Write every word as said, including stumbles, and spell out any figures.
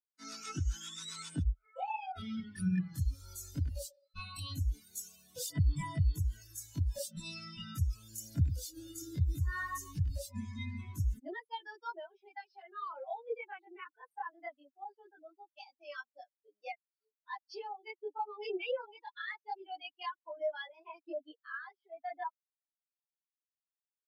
नमस्कार दोस्तों, मैं हूं श्वेता शर्मा और ओम विजय पैटर्न में आपका स्वागत है। दोस्तों तो दोस्तों कैसे हैं आप सब? यस, अच्छे होंगे, सुपर होंगे, नहीं होंगे तो आज का वीडियो देख के आप होने वाले हैं, क्योंकि आज श्वेता जो